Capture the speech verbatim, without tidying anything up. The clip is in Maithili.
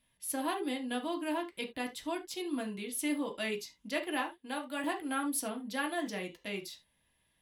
शहरमे नवोग्रहक एकटा छोटछीन मन्दिर सेहो अछि जकरा नवगढ़क नामसँ जानल जाइत अछि।